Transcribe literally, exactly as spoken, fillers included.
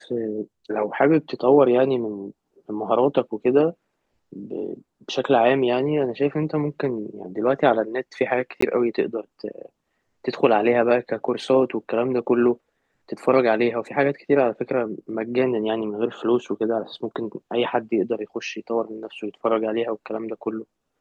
في لو حابب تطور يعني من من مهاراتك وكده، ب- بشكل عام يعني أنا شايف إن أنت ممكن يعني دلوقتي على النت في حاجات كتير أوي تقدر ت- تدخل عليها بقى ككورسات والكلام ده كله، تتفرج عليها. وفي حاجات كتير على فكرة مجانا يعني من غير فلوس وكده، على أساس ممكن أي حد يقدر يخش يطور من نفسه ويتفرج عليها والكلام ده كله.